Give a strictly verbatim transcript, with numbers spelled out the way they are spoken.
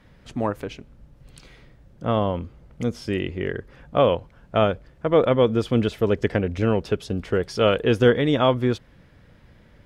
It's more efficient. Um, let's see here. Oh, uh, how about how about this one just for like the kind of general tips and tricks? Uh, is there any obvious